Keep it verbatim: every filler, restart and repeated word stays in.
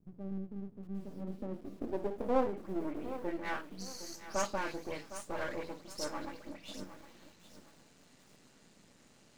The disability community, they're not self-advocates that are able to serve on that commission.